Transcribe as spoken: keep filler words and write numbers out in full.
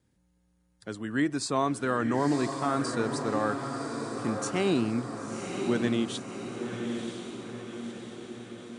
As we read the Psalms, there are normally concepts that are contained within each